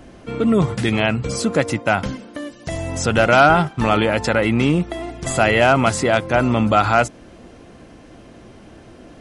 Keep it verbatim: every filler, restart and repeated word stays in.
penuh dengan sukacita. Saudara, melalui acara ini, saya masih akan membahas